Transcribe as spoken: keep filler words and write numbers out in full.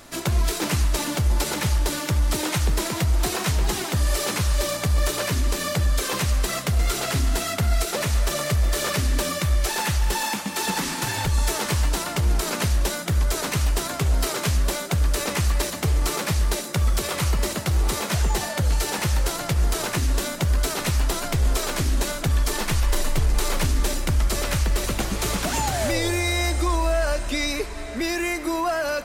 Miring gua ki, miring gua